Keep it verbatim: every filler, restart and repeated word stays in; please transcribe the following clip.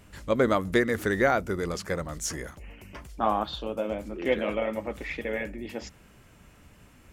Vabbè, ma ve ne fregate della scaramanzia? No, assolutamente, perché non l'avremmo fatto uscire venerdì diciassette.